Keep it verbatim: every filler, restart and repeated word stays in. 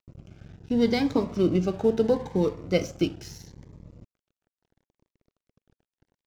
He will then conclude with a quotable quote that sticks.